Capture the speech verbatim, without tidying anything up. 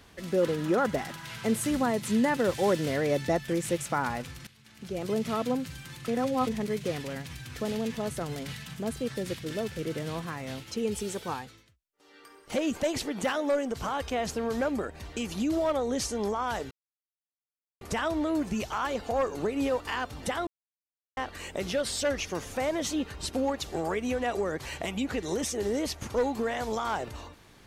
building your bet and see why it's never ordinary at Bet three sixty-five. Gambling problem? eight oh one hundred Gambler. twenty-one plus only. Must be physically located in Ohio. T and C's apply. Hey, thanks for downloading the podcast. And remember, if you want to listen live, download the iHeartRadio app. Download the app and just search for Fantasy Sports Radio Network. And you can listen to this program live